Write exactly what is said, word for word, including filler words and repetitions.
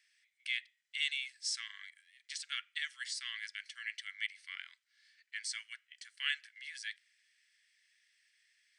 get any song, just about every song has been turned into a MIDI file. And so what, to find the music,